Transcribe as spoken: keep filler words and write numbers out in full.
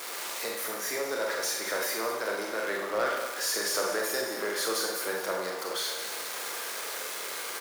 En función de la clasificación de la línea regular se establecen diversos enfrentamientos.